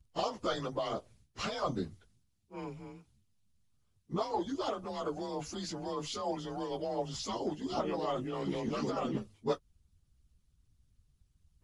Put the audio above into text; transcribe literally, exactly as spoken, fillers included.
I'm thinking about pounding. Mm-hmm. No, you gotta know how to rub feet and rub shoulders and rub arms and soles. You gotta know how to, you know, you, you gotta know. But